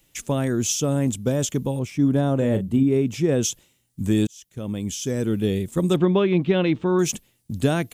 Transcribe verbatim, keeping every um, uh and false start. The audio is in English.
Fires Signs basketball shootout at D H S this coming Saturday. From the Vermilion County First dot